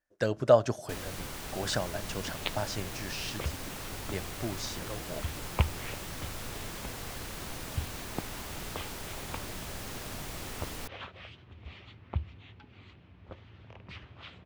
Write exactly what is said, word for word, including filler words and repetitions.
得不到就毁了你。国小篮球场发现一具尸体，脸部血肉模糊。